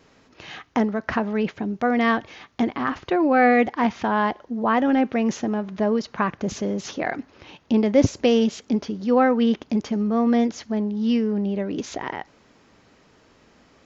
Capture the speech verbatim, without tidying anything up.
and recovery from burnout. And afterward, I thought, why don't I bring some of those practices here into this space, into your week, into moments when you need a reset.